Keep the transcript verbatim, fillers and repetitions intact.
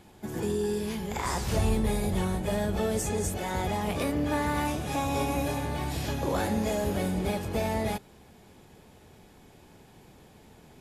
I blame it on the voices that are in my head, wondering if they'll